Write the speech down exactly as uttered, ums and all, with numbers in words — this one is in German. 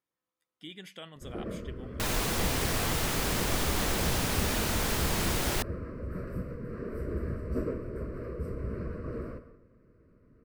Gegenstand unserer Abstimmung